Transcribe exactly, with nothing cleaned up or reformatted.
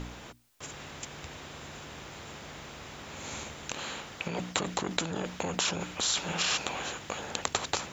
ну какой-то не очень смешной анекдот.